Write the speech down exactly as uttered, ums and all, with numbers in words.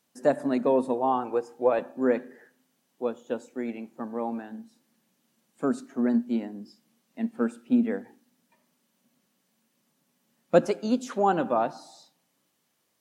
This definitely goes along with what Rick was just reading from Romans, First Corinthians, and First Peter. But to each one of us,